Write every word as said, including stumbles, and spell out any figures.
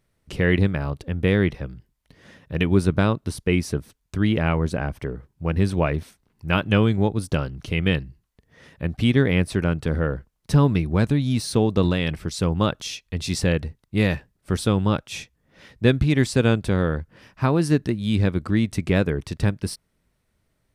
carried him out, and buried him. And it was about the space of three hours after, when his wife, not knowing what was done, came in. And Peter answered unto her, Tell me whether ye sold the land for so much. And she said, Yea, for so much. Then Peter said unto her, How is it that ye have agreed together to tempt the